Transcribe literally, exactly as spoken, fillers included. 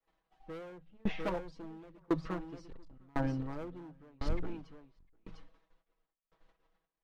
There are a few shops and medical practices on Marion Road and Bray Street.